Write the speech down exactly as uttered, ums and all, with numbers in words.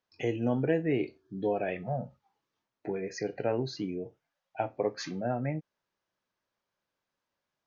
El nombre de Doraemon puede ser traducido aproximadamente